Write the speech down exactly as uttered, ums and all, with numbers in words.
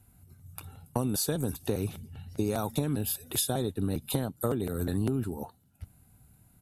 On the seventh day, the alchemists decided to make camp earlier than usual.